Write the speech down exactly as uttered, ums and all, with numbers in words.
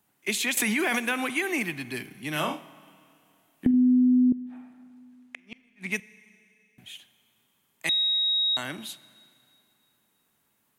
It's just that you haven't done what you needed to do, you know? And you need to get changed. And sometimes